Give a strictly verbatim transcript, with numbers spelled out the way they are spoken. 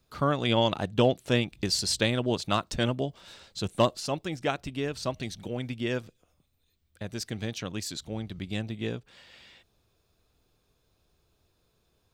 currently on, I don't think is sustainable. It's not tenable. So th- something's got to give. Something's going to give at this convention, or at least it's going to begin to give.